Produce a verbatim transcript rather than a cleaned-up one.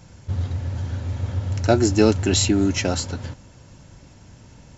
как сделать красивый участок